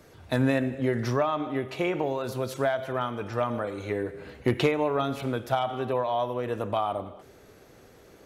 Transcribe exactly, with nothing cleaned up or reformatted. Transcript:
And then your drum, your cable is what's wrapped around the drum right here. Your cable runs from the top of the door all the way to the bottom.